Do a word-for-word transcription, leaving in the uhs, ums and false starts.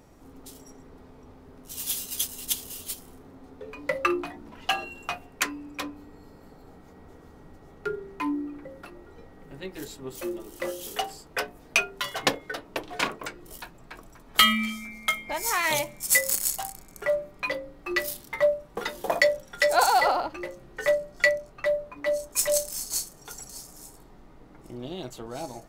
I think there's supposed to be another part to this. Then hi. Oh. Yeah, it's a rattle.